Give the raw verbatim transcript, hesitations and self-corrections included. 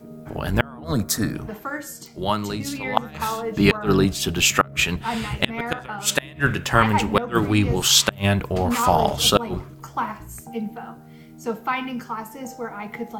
And there are only two. The first one leads to life, the other leads to destruction. And because our standard determines whether we will stand or fall. So class info. So finding classes where I could like